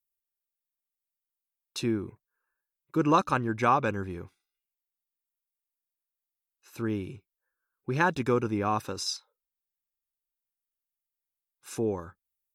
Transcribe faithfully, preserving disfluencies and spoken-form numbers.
two. Good luck on your job interview. three. We had to go to the office. four.